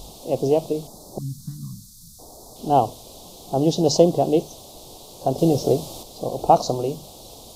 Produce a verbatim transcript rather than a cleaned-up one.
Exactly. Now, I'm using the same technique continuously, so approximately